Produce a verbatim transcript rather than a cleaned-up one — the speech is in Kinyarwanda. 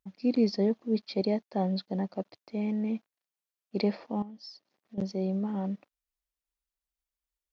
Amabwiriza yo kubica yari yatanzwe na Kapiteni Ildephonse Nzeyimana